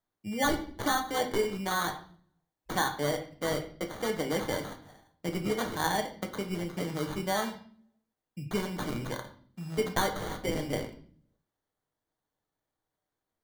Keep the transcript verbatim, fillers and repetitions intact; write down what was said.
White chocolate is not chocolate, but it's so delicious. Like, have you ever had a Kizzy and Quinn Hoshi bar? Game changer. It's outstanding.